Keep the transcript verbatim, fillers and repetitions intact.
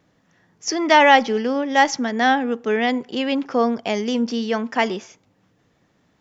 Sundarajulu Lakshmana Perumal, Irene Khong and Lim Yi Yong Charles